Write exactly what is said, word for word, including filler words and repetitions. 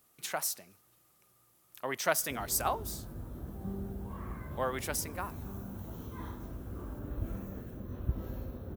trusting? Are we trusting ourselves? Or are we trusting God?